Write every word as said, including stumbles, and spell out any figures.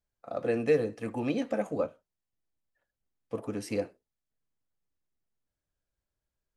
aprender, entre comillas, para jugar, por curiosidad.